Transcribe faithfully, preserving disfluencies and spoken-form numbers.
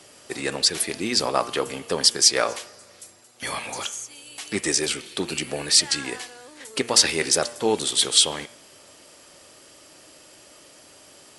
Poderia não ser feliz ao lado de alguém tão especial. Meu amor, lhe desejo tudo de bom nesse dia. Que possa realizar todos os seus sonhos.